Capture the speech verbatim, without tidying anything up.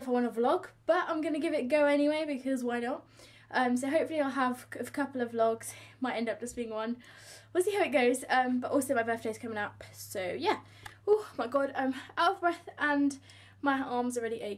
if I want to vlog, but I'm going to give it a go anyway because why not. Um, so hopefully I'll have a couple of vlogs, might end up just being one. We'll see how it goes, um, but also my birthday's coming up, so yeah. Oh my god, I'm out of breath and my arms are really aching.